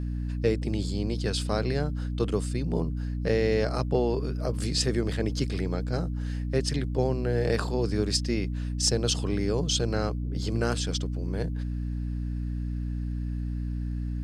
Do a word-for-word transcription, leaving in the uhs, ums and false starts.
ε, την υγιεινή και ασφάλεια των τροφίμων ε, από, σε βιομηχανική κλίμακα. Έτσι λοιπόν ε, έχω διοριστεί σε ένα σχολείο, σε ένα γυμνάσιο ας το πούμε,